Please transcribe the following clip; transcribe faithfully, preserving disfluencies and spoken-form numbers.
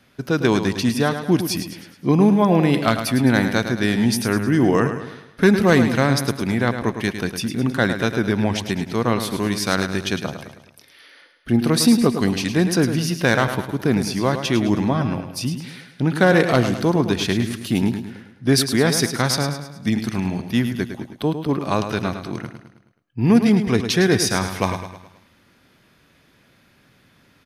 de o decizie a curții, în urma unei acțiuni înaintate de mister Brewer pentru a intra în stăpânirea proprietății în calitate de moștenitor al surorii sale decedate. Printr-o simplă coincidență, vizita era făcută în ziua ce urma nopții, în care ajutorul de șerif King descuiase casa dintr-un motiv de cu totul altă natură. Nu din plăcere se afla